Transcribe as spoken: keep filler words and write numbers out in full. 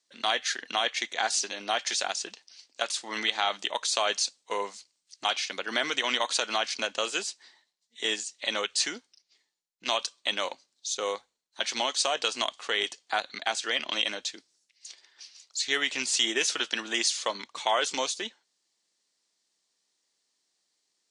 nitri nitric acid and nitrous acid. That's when we have the oxides of nitrogen. But remember, the only oxide of nitrogen that does this is N O two, not N O. So nitrogen monoxide does not create acid rain, only N O two. So here we can see this would have been released from cars mostly.